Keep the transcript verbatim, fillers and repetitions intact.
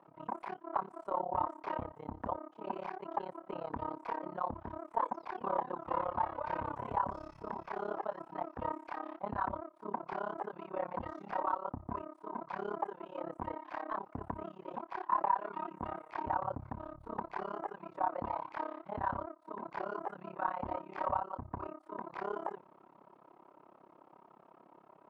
I'm so outstanding, don't care if they can't stand me. Sitting on top with a girl like this. See, I look too good for this necklace, and I look too good to be wearing this. You know I look way too good to be innocent. I'm conceited, I got a reason. See, I look too good to be driving that, and I look too good to be buying that. You know I look way too good to be